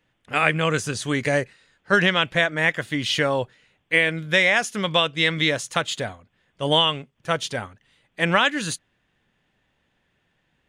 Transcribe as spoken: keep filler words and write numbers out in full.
I've noticed this week. I heard him on Pat McAfee's show, and they asked him about the M V S touchdown, the long touchdown. And Rodgers is